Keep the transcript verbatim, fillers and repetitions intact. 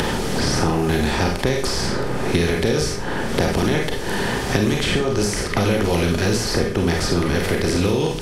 sound and haptics. Here it is. Tap on it and make sure this alert volume is set to maximum. If it is low,